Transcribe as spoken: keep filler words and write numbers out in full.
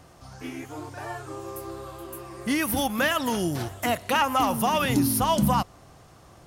Ivo Melo. Ivo Melo é carnaval em Salvador.